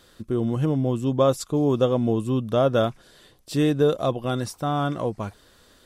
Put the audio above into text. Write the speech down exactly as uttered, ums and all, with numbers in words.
په یو مهمه موضوع بحث کوو. دغه موضوع دا ده چې د افغانستان او پاکستان